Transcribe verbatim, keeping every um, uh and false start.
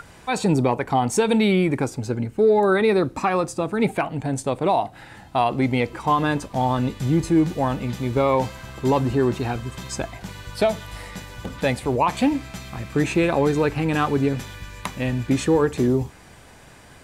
Questions about the Con seventy, the Custom seventy-four, or any other Pilot stuff, or any fountain pen stuff at all, uh, leave me a comment on YouTube or on Inknouveau. Love to hear what you have to say. So, thanks for watching. I appreciate it. Always like hanging out with you. And be sure to